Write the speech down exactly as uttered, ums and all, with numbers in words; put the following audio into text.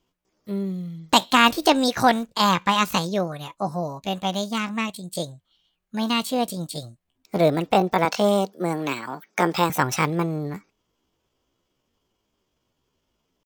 อืม แต่การที่จะมีคนแอบไปอาศัยอยู่เนี่ย โอ้โฮ เป็นไปได้ยากมากจริง ๆ ไม่น่าเชื่อจริง ๆ หรือมันเป็นประเทศเมืองหนาว กำแพง สอง ชั้นมัน